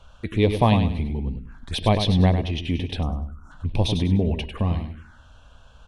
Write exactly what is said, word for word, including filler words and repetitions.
a fine-looking woman, despite some ravages due to time, and possibly more to crime.